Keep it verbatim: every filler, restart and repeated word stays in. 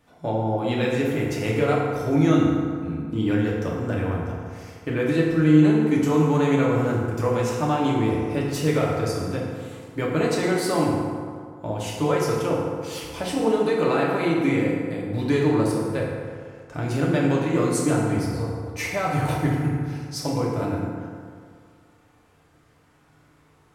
어, 이 레드제플린의 재결합 공연이 열렸던 날이라고 합니다. 레드제플린은 그 존 보넴이라고 하는 그 드러머의 사망 이후에 해체가 됐었는데 몇 번의 재결성 어, 시도가 있었죠. 팔십오 년도에 그 라이브 에이드의 무대에도 올랐었는데 당시에는 멤버들이 연습이 안 돼 있어서 최악의 공연을 선보였다는